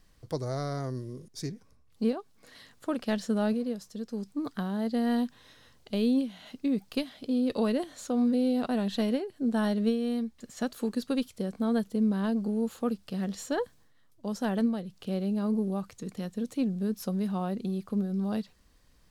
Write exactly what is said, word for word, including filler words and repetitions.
på det, Siri? Ja, Folkehelsedager i Østre Toten er ei uke i året som vi arrangerer, der vi setter fokus på viktigheten av dette med god folkehelse, og så er det en markering av gode aktiviteter og tilbud som vi har i kommunen vår.